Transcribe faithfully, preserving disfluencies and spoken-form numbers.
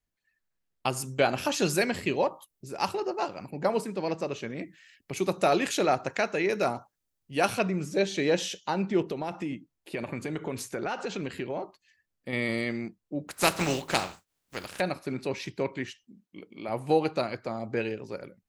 אז בהנחה שזה מחירות, זה אחלה דבר, אנחנו גם עושים טובה לצד השני, פשוט התהליך של העתקת הידע, יחד עם זה שיש אנטי-אוטומטי, כי אנחנו נמצאים בקונסטלציה של מחירות, הוא קצת מורכב, ולכן אנחנו צריכים למצוא שיטות לעבור את ה-barriers האלה.